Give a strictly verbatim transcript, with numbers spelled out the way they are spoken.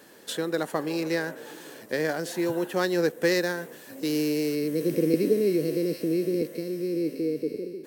De la familia, eh, han sido muchos años de espera y me comprometí con ellos, apenas subí con el alcalde de que